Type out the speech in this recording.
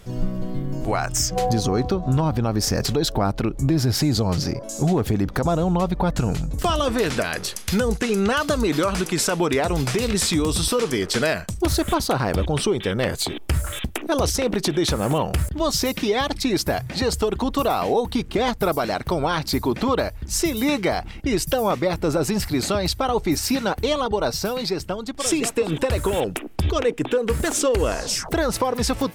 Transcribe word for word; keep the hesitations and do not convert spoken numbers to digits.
WhatsApp dezoito, nove nove sete dois quatro, um seis um um. Rua Felipe Camarão, novecentos e quarenta e um. Fala a verdade, não tem nada melhor do que saborear um delicioso sorvete, né? Você passa raiva com sua internet? Ela sempre te deixa na mão? Você que é artista, gestor cultural ou que quer trabalhar com arte e cultura, se liga! Estão abertas as inscrições para a oficina Elaboração e Gestão de Projetos. System Telecom, conectando pessoas. Transforme seu futuro.